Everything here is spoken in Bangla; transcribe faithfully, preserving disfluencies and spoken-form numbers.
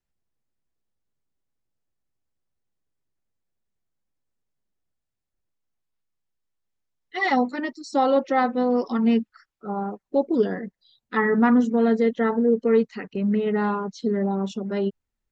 হ্যাঁ, ওখানে তো সলো ট্রাভেল অনেক পপুলার। আর মানুষ বলা যায় ট্রাভেলের উপরেই থাকে, মেয়েরা ছেলেরা সবাই